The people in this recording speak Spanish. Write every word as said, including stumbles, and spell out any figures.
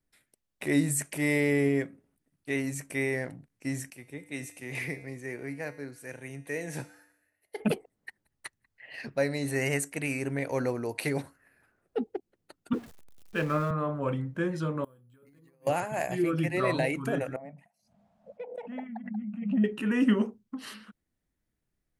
Que es que, que es que, que es que, que, que es que, me dice, oiga, pero usted es re intenso. Va y me dice, deje escribirme o lo bloqueo. Eh, No, no, no, amor, intenso, no. Yo Y tengo yo, mis ah, ¿qué motivos y quiere el trabajo por heladito? No, ello. no, ¿Qué, qué, qué, qué- qué le digo?